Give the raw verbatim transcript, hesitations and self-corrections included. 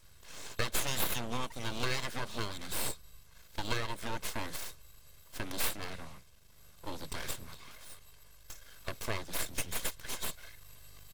that says to walk in the light of your holiness, the light of your truth, from this night on, all the days of my life. I pray this in Jesus' precious name.